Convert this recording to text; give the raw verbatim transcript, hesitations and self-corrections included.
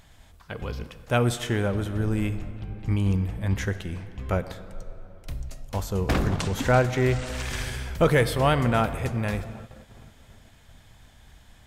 I wasn't. That was true. That was really mean and tricky, but also a pretty cool strategy. Okay, so I'm not hitting anything.